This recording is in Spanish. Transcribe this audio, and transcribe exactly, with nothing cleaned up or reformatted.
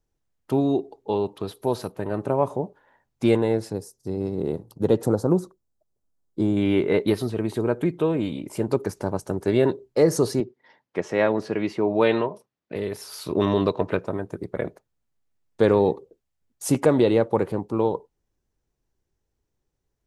tú o tu esposa tengan trabajo, tienes este derecho a la salud. Y, eh, y es un servicio gratuito y siento que está bastante bien. Eso sí, que sea un servicio bueno es un mundo completamente diferente. Pero sí cambiaría, por ejemplo,